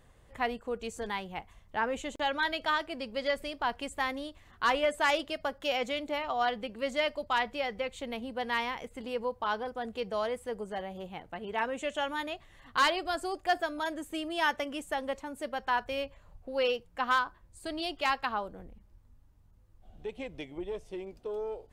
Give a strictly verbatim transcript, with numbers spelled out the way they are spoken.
खरी खोटी सुनाई है। रामेश्वर शर्मा ने कहा कि दिग्विजय सिंह पाकिस्तानी आईएसआई के पक्के एजेंट है और दिग्विजय को पार्टी अध्यक्ष नहीं बनाया, इसलिए वो पागलपन के दौरे से गुजर रहे हैं। वहीं रामेश्वर शर्मा ने आरिफ मसूद का संबंध सीमी आतंकी संगठन से बताते हुए कहा, सुनिए क्या कहा उन्होंने। देखिए, दिग्विजय सिंह तो